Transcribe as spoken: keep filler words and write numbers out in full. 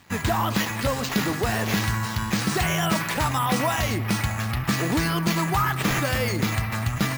The doors are closed to the west. They'll come our way. We'll be the ones to say